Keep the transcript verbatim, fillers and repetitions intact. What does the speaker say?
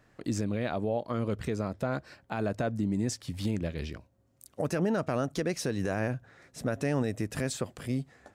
Ils aimeraient avoir un représentant à la table des ministres qui vient de la région. On termine en parlant de Québec solidaire. Ce matin, on a été très surpris